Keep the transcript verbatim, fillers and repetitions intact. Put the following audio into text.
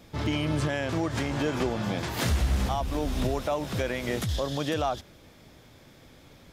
teams हैं वो danger zone में, आप लोग वोट आउट करेंगे और मुझे ला